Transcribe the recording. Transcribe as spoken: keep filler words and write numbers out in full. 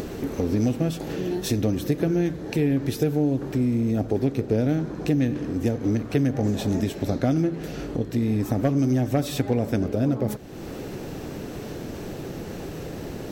Ο Δήμος μας συντονιστήκαμε και πιστεύω ότι από εδώ και πέρα και με, και με επόμενες συναντήσεις που θα κάνουμε ότι θα βάλουμε μια βάση σε πολλά θέματα. Ένα από αυτά